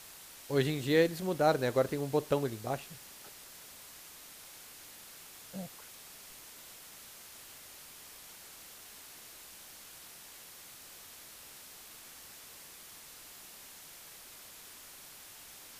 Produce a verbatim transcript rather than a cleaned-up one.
Hoje em dia eles mudaram, né? Agora tem um botão ali embaixo. É.